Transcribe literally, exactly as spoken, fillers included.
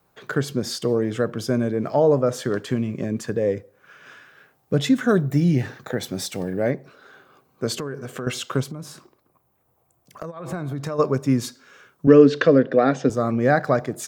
Christmas stories represented in all of us who are tuning in today. But you've heard the Christmas story, right? The story of the first Christmas. A lot of times we tell it with these rose-colored glasses on. We act like it's